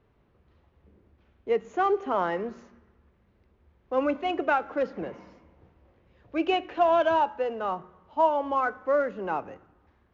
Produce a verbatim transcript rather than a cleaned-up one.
Yet sometimes, when we think about Christmas, we get caught up in the Hallmark version of it.